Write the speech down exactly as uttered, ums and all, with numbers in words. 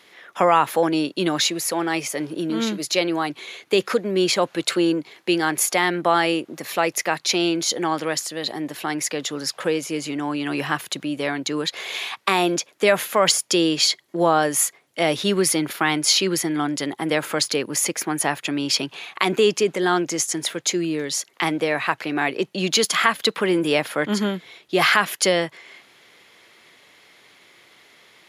her off, only, you know, she was so nice and he knew mm. she was genuine. They couldn't meet up between being on standby, the flights got changed and all the rest of it, and the flying schedule is crazy, as you know, you know, you have to be there and do it. And their first date was... Uh, he was in France, she was in London, and their first date was six months after meeting. And they did the long distance for two years and they're happily married. It, you just have to put in the effort. Mm-hmm. You have to